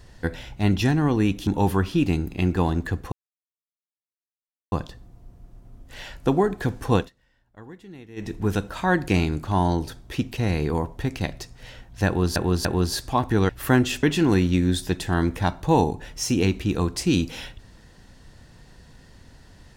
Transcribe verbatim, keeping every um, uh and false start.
and generally keep overheating and going kaput. The word kaput originated with a card game called piquet or piquet that was that was that was popular. French originally used the term capot, C A P O T,